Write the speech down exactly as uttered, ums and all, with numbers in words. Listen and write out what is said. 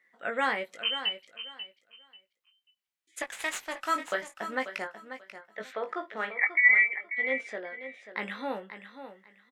arrived, arrived, arrived, arrived. Successful conquest of Mecca, the focal point of the peninsula, and home, and home, and home.